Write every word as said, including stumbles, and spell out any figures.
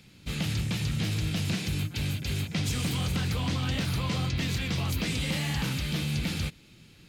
Чувство знакомое, холод бежит по спине.